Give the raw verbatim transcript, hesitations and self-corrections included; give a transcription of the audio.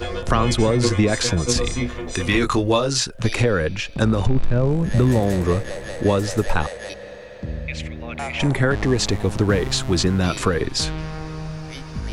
France was the Excellency, the vehicle was the carriage, and the Hotel de Londres was the palace. The characteristic of the race was in that phrase.